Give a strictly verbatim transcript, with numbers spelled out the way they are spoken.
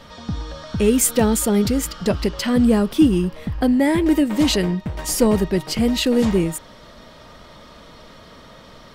A-star scientist Doctor Tan Yao Ki, a man with a vision, saw the potential in this.